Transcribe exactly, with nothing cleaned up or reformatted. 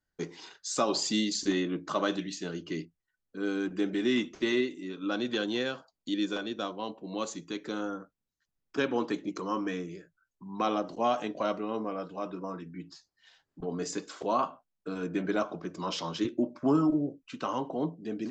Ça aussi, c'est le travail de Luis Enrique. Euh, Dembélé était, l'année dernière et les années d'avant, pour moi, c'était qu'un très bon techniquement, mais maladroit, incroyablement maladroit devant les buts. Bon, mais cette fois, euh, Dembélé a complètement changé, au point où tu t'en rends compte, Dembélé